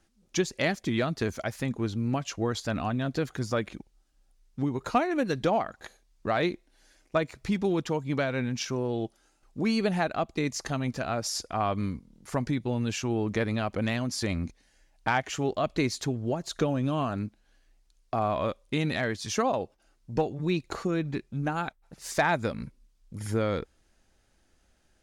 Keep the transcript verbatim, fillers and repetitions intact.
just after Yontif, I think was much worse than on Yontif, because like we were kind of in the dark, right? Like people were talking about it in shul. We even had updates coming to us um, from people in the shul getting up, announcing actual updates to what's going on uh, in Eretz Yisrael. But we could not fathom the